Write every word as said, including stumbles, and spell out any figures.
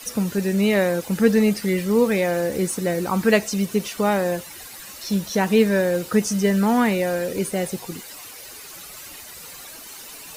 qu'on peut donner, euh, qu'on peut donner tous les jours et, euh, et c'est la, un peu l'activité de choix euh, qui, qui arrive euh, quotidiennement et, euh, et c'est assez cool.